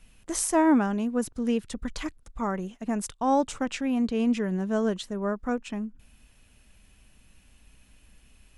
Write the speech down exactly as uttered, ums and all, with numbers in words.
This ceremony was believed to protect the party against all treachery and danger in the village they were approaching.